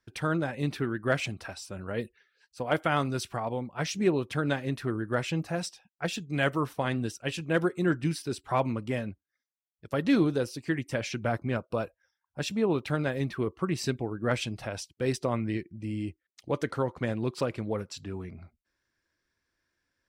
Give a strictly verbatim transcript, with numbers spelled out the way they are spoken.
to turn that into a regression test then, right? So I found this problem. I should be able to turn that into a regression test. I should never find this. I should never introduce this problem again. If I do, that security test should back me up, but I should be able to turn that into a pretty simple regression test based on the, the what the curl command looks like and what it's doing.